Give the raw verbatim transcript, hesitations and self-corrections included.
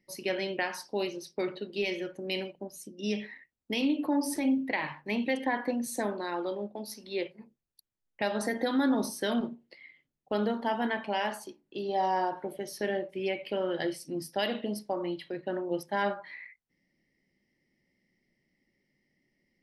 conseguia lembrar as coisas, português eu também não conseguia nem me concentrar, nem prestar atenção na aula, eu não conseguia. Para você ter uma noção, quando eu estava na classe e a professora via que eu, em história principalmente, porque eu não gostava,